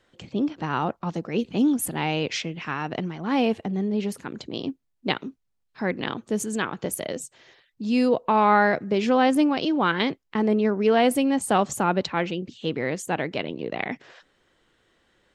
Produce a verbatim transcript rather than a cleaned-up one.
think about all the great things that I should have in my life, and then they just come to me. No, hard no. This is not what this is. You are visualizing what you want, and then you're realizing the self-sabotaging behaviors that are getting you there.